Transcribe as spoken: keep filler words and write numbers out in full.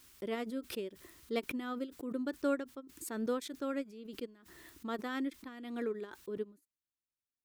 രാജു ഖേർ ലക്നൗവിൽ കുടുംബത്തോടൊപ്പം സന്തോഷത്തോടെ ജീവിക്കുന്ന മതാനുഷ്ഠാനങ്ങളുള്ള ഒരു മുസ്ലിം